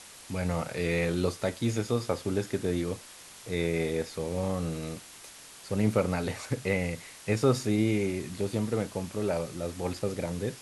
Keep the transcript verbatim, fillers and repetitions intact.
Bueno, eh, los taquis, esos azules que te digo, eh, son, son infernales. Eh, eso sí, yo siempre me compro la- las bolsas grandes